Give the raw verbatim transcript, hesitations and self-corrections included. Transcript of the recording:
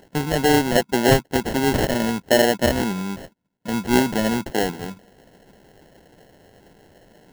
His mother let the rest put under his hand, sat upon his knees, and drew down his feather.